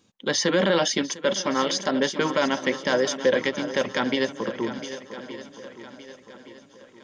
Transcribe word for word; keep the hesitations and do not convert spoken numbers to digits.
Les seves relacions personals també es veuran afectades per aquest intercanvi de fortunes.